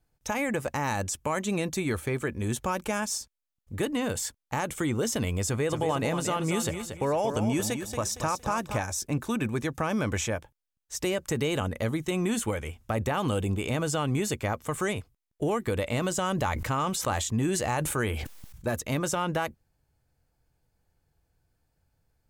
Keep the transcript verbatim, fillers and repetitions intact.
Tired of ads barging into your favorite news podcasts? Good news. Ad-free listening is available, available on Amazon, on Amazon Music, Music for all the music, music plus top podcasts included with your Prime membership. Stay up to date on everything newsworthy by downloading the Amazon Music app for free or go to amazon.com slash news ad free. That's Amazon.